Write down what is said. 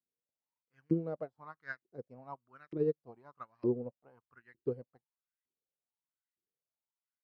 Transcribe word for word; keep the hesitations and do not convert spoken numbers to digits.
es una persona que ha- tiene una buena trayectoria, ha trabajado en unos pro- proyectos espectaculares.